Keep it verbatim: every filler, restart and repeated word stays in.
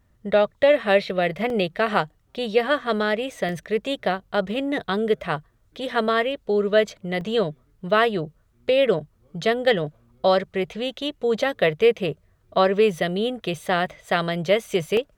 doctor Harshvardhan ने कहा कि यह हमारी संस्कृति का अभिन्न अंग था कि हमारे पूर्वज नदियों, वायु, पेड़ों, जंगलों और पृथ्वी की पूजा करते थे और वे जमीन के साथ सामंजस्य से